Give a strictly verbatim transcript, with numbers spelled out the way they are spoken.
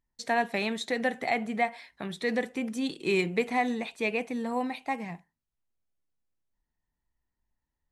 تشتغل، فهي مش تقدر تأدي ده، فمش تقدر تدي آه، بيتها الاحتياجات اللي هو محتاجها.